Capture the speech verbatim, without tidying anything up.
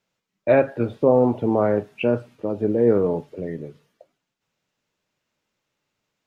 Add the song to my Jazz Brasileiro playlist.